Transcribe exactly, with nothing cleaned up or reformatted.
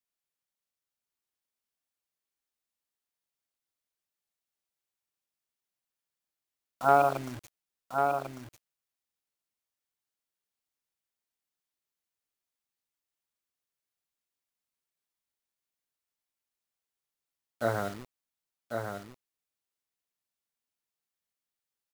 Ah, ah, aham, aham.